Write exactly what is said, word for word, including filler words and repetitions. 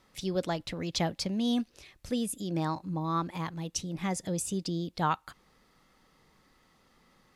If you would like to reach out to me, please email mom at my teen has O C D dot com.